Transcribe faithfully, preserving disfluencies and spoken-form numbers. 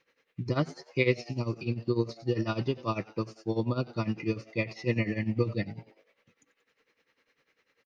Thus Hesse now includes the larger part of the former county of Katzenelnbogen.